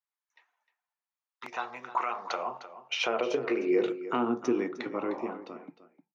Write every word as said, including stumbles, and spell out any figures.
Bydd angen gwrando, siarad yn glir a dilyn cyfarwyddiadau.